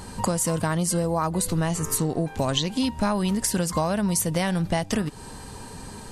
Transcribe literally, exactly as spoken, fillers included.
koja se organizuje u avgustu mesecu u Požegi, pa u Indeksu razgovaramo i sa Dejanom Petrovićem,